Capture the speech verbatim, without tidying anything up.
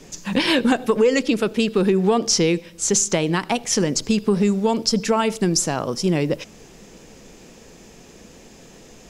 But we're looking for people who want to sustain that excellence, people who want to drive themselves, you know, that